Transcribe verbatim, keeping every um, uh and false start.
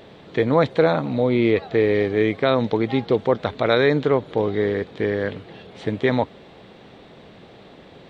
Este, nuestra, muy este, dedicada un poquitito puertas para adentro, porque este, sentíamos